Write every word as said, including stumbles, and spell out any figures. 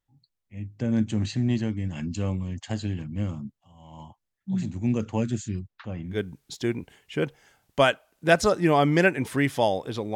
일단은 좀 심리적인 안정을 찾으려면 어, 혹시 Mm. 누군가 도와줄 수가 있, good student should. But that's a, you know, a minute in free fall is a